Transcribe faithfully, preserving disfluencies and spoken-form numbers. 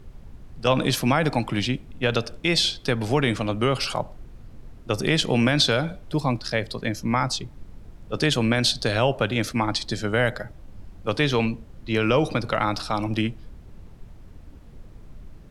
Dan is voor mij de conclusie, ja, dat is ter bevordering van het burgerschap. Dat is om mensen toegang te geven tot informatie. Dat is om mensen te helpen die informatie te verwerken. Dat is om dialoog met elkaar aan te gaan, om die